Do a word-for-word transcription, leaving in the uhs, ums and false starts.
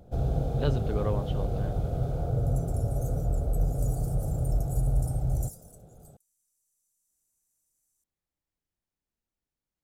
لازم تجربها ان شاء الله يعني.